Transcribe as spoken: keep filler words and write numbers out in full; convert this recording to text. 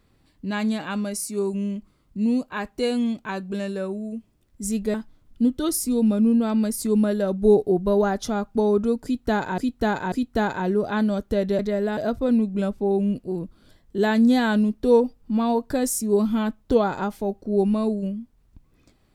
nànye ame siwo ŋu nu ate ŋu agblẽ le wu. Ziga nuto siwo me nunɔamesiwo mele bo o be woatsɔ akpɔ wo ɖokui ta aƒita aƒita alo anɔ te ɖe la eƒe nugblẽƒewo ŋu o. La nye nuto mawo ke siwo hã tɔa afɔkuwo mewu.